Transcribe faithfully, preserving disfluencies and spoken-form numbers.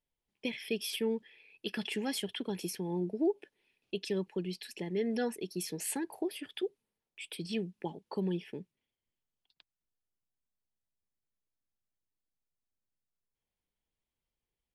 perfection. Et quand tu vois, surtout quand ils sont en groupe et qu'ils reproduisent tous la même danse et qu'ils sont synchro surtout, tu te dis, waouh, comment ils font?